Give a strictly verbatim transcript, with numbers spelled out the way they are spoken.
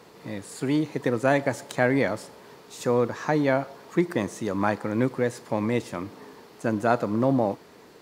three heterozygous carriers showed higher frequency of micronucleus formation than that of normal